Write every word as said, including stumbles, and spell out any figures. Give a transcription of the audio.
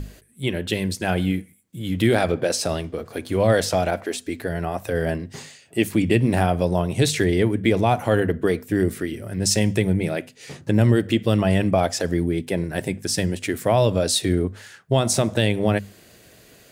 you know, James, now you you do have a best-selling book. Like, you are a sought-after speaker and author. And if we didn't have a long history, it would be a lot harder to break through for you. And the same thing with me, like the number of people in my inbox every week. And I think the same is true for all of us who want something, want to